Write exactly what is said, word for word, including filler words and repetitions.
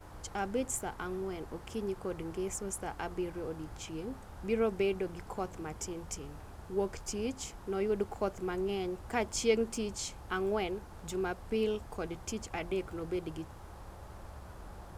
Tich Abich saa ang'wen okinyi kod Ngeso saa abiriyo odiechieng' biro bedo gi koth matin tin. Wuok tich noyud koth mang'eny ka chieng' tich ang'wen, jumapil kod tich adek nobed gi